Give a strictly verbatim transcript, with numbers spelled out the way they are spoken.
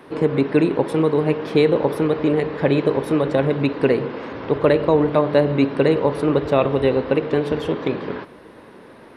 एक है बिक्री, ऑप्शन नंबर दो है खेद, ऑप्शन नंबर तीन है खरीद, ऑप्शन नंबर चार है विक्रय। तो क्रय का उल्टा होता है विक्रय, ऑप्शन नंबर चार हो जाएगा correct answer. So thank you.